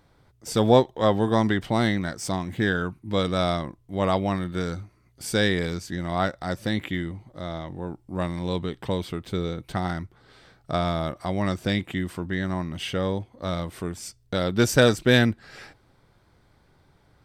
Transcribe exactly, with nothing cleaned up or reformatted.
So what uh, we're going to be playing that song here, but uh, what I wanted to say is, you know, I, I thank you. Uh, we're running a little bit closer to the time. Uh, I want to thank you for being on the show. Uh, for uh, this has been